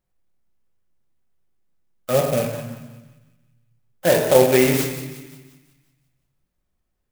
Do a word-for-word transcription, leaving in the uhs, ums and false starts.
Aham. É, talvez.